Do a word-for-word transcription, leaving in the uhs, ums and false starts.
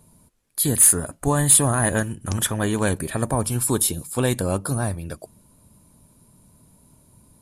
借此，波恩希望艾恩能成为一位比他的暴君父亲弗雷德更爱民的国王。